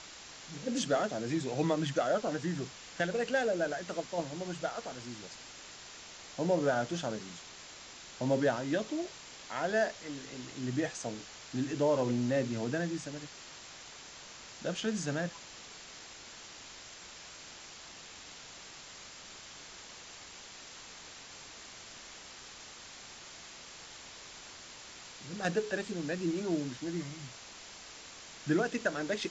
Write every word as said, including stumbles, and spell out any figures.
محدش بيعيط على زيزو، هم مش بيعيطوا على زيزو، خلي بالك. لا لا لا لا انت غلطان، هم مش بيعيطوا على زيزو اصلا، هم ما بيعيطوش على زيزو، هم بيعيطوا على ال- ال- اللي بيحصل للاداره وللنادي. هو ده نادي الزمالك؟ ده مش نادي الزمالك. هم هداف تاريخي من نادي مين ومش نادي مين. دلوقتي انت ما عندكش